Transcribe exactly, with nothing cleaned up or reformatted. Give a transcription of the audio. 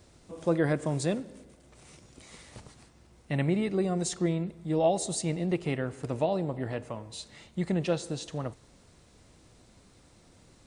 Plug your headphones in, and immediately on the screen you'll also see an indicator for the volume of your headphones. You can adjust this to one of